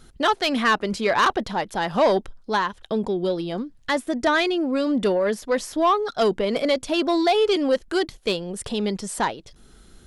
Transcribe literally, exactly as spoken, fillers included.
"Nothing happened to your appetites, I hope," laughed Uncle William, as the dining room doors were swung open and a table laden with good things came into sight.